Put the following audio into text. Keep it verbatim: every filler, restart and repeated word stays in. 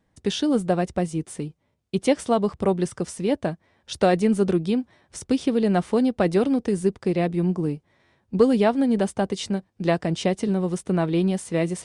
спешила сдавать позиций, и тех слабых проблесков света, что один за другим вспыхивали на фоне подернутой зыбкой рябью мглы, было явно недостаточно для окончательного восстановления связи с